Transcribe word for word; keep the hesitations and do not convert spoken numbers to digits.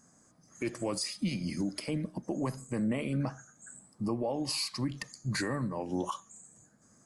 It was he who came up with the name "The Wall Street Journal".